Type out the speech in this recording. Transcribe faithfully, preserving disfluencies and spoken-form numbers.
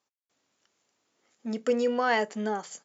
не понимает нас